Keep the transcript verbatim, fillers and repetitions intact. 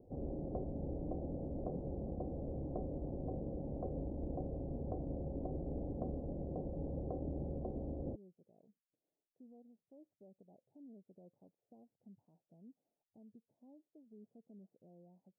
Years ago. She wrote her first book about ten years ago called Self-Compassion, and because the research in this area has